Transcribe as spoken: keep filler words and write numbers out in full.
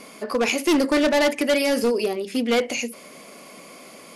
وبحس ان كل بلد كده ليها ذوق، يعني في بلاد تحس